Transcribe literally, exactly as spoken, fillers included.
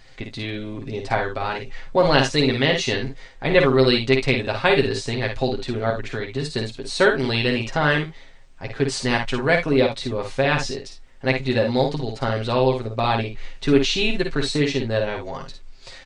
could do the entire body. One last thing to mention, I never really dictated the height of this thing. I pulled it to an arbitrary distance, but certainly at any time I could snap directly up to a facet, and I could do that multiple times all over the body to achieve the precision that I want.